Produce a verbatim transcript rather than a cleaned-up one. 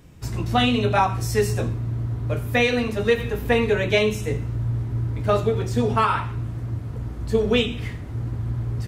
Complaining about the system, but failing to lift a finger against it because we were too high, too weak,